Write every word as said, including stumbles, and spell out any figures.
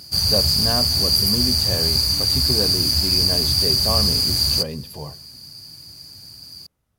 That's not what the military, particularly the United States Army, is trained for.